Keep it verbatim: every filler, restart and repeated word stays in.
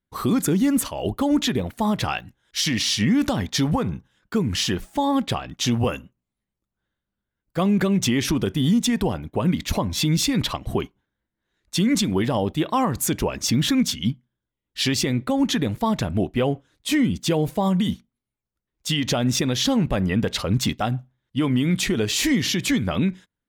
菏泽烟草高质量发展是时代之问，更是发展之问。刚刚结束的第一阶段管理创新现场会，紧紧围绕第二次转型升级，实现高质量发展目标聚焦发力，既展现了上半年的成绩单，又明确了叙事聚能